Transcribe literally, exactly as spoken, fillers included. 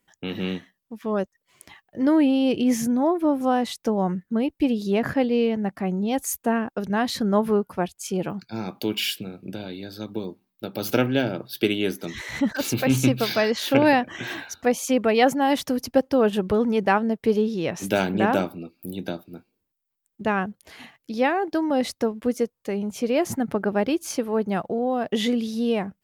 Мгм. Вот. Ну и из нового что? Мы переехали наконец-то в нашу новую квартиру. А, точно, да, я забыл. Да, поздравляю с переездом. Спасибо большое. Спасибо. Я знаю, что у тебя тоже был недавно переезд, Да, да? недавно, недавно. Да. Я думаю, что будет интересно поговорить сегодня о жилье.